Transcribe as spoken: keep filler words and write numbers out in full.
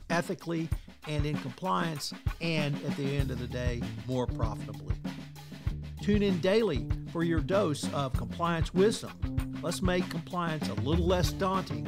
ethically and in compliance, and at the end of the day, more profitably. Tune in daily for your dose of compliance wisdom. Let's make compliance a little less daunting